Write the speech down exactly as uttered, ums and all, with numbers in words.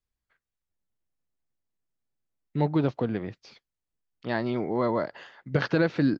موجودة في كل بيت يعني و... و... باختلاف ال...